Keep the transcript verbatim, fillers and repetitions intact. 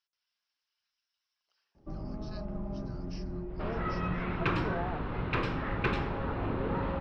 Alexander was not sure what to say.